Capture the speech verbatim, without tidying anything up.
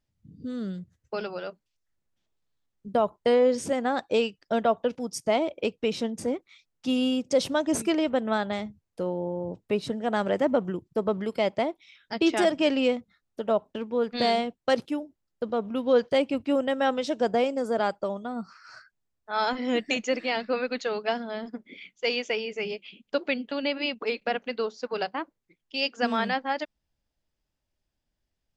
हम्म। बोलो बोलो। डॉक्टर से ना एक डॉक्टर पूछता है एक पेशेंट से कि चश्मा हम्म, किसके लिए बनवाना है। तो पेशेंट का नाम रहता है बबलू। तो बबलू कहता है अच्छा। टीचर के लिए। तो डॉक्टर बोलता हम्म। है पर क्यों। तो बबलू बोलता है क्योंकि उन्हें मैं हमेशा गधा ही नजर आता हूँ ना। हाँ टीचर की आंखों में कुछ होगा, हाँ सही है सही है सही है। तो पिंटू ने भी एक बार अपने दोस्त से बोला था कि एक हम्म। जमाना था जब